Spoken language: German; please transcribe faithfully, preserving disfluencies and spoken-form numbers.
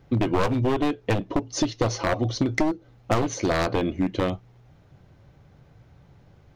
beworben wurde, entpuppt sich das Haarwuchsmittel als Ladenhüter.